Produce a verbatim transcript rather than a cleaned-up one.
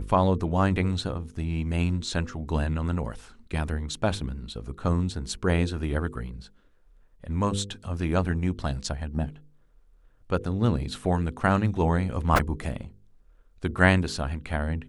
followed the windings of the main central glen on the north, gathering specimens of the cones and sprays of the evergreens and most of the other new plants I had met. But the lilies formed the crowning glory of my bouquet, the grandest I had carried